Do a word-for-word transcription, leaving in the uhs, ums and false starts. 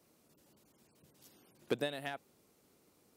But then it happened.